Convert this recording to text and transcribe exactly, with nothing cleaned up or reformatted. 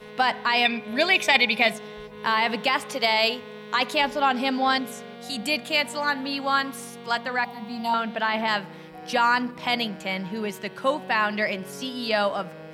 But I am really excited because I have a guest today. I canceled on him once. He did cancel on me once. Let the record be known. But I have John Pennington, who is the co-founder and C E O of